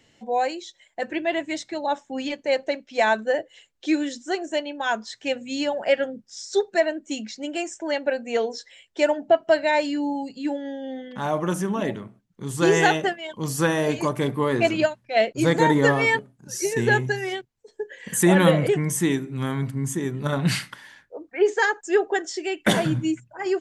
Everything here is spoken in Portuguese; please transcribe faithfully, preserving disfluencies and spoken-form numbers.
Boys, a primeira vez que eu lá fui até tem piada que os desenhos animados que haviam eram super antigos, ninguém se lembra deles, que era um papagaio e um... Ah, o brasileiro. O Zé, Exatamente. o Zé qualquer coisa. Carioca. Zé Carioca. Exatamente. Sim. Exatamente. Sim, não é Olha, muito eu- conhecido, não é muito conhecido, não. exato, eu quando cheguei cá e disse, ai, eu